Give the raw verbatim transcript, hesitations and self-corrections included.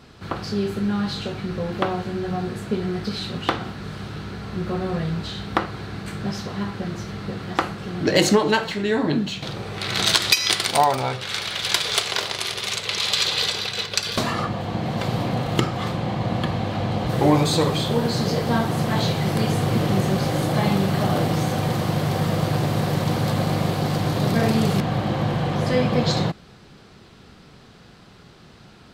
To use the nice chopping board rather than the one that's been in the dishwasher and gone orange. That's what happens if you put plastic in it. It's not naturally orange. Oh no. All the sauce. All the sauce, it don't smash it because these cooking sauces stain your clothes. They're very easy. So your vegetable.